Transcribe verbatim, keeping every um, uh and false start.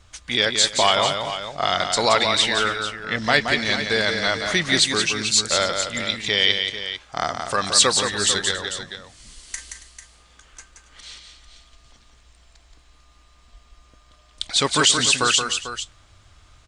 B X file. Uh, it's a lot easier, in my opinion, than uh, previous versions of U D K um, from several years ago. So first things first.